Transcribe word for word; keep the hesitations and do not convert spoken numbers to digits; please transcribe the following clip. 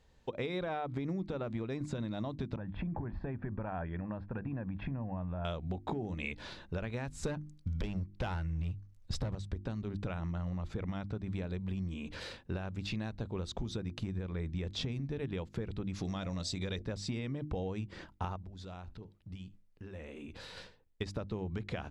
Era avvenuta la violenza nella notte tra il cinque e il sei febbraio in una stradina vicino alla Bocconi. La ragazza, venti anni, stava aspettando il tram a una fermata di Viale Bligny. L'ha avvicinata con la scusa di chiederle di accendere, le ha offerto di fumare una sigaretta assieme, poi ha abusato di lei. È stato beccato